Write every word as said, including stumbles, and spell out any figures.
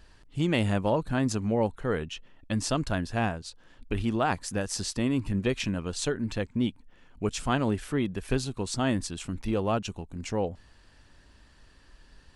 He may have all kinds of moral courage, and sometimes has, but he lacks that sustaining conviction of a certain technique which finally freed the physical sciences from theological control.